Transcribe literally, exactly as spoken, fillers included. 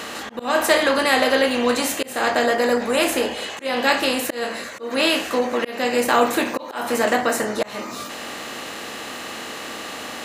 बहुत सारे लोगों ने अलग अलग इमोजीज के साथ अलग अलग वे से प्रियंका के इस वे को, प्रियंका के इस आउटफिट को काफ़ी ज़्यादा पसंद किया है।